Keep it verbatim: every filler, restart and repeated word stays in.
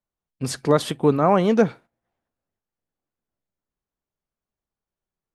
Não se classificou não ainda?